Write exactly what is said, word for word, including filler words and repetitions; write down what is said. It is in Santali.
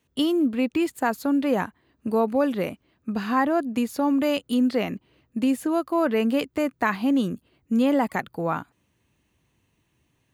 ᱤᱧ ᱵᱨᱤᱴᱤᱥ ᱥᱟᱥᱚᱱ ᱨᱮᱭᱟᱜ ᱜᱚᱵᱚᱞ ᱨᱮ ᱵᱷᱟᱨᱚᱛ ᱫᱤᱥᱚᱢ ᱨᱮ ᱤᱧᱨᱮᱱ ᱫᱤᱥᱣᱟᱹ ᱠᱚ ᱨᱮᱸᱜᱮᱡ ᱛᱮ ᱛᱟᱦᱮᱱ ᱤᱧ ᱧᱮᱞ ᱟᱠᱟᱫ ᱠᱚᱣᱟ ᱾